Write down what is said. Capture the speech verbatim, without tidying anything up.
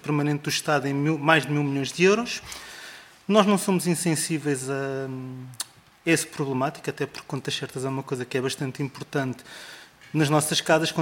permanente do Estado em mil, mais de mil milhões de euros. Nós não somos insensíveis a essa problemática, até porque contas certas é uma coisa que é bastante importante nas nossas casas.